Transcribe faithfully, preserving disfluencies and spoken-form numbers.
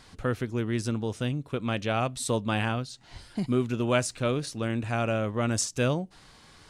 Perfectly reasonable thing. Quit my job, sold my house, moved to the West Coast, learned how to run a still,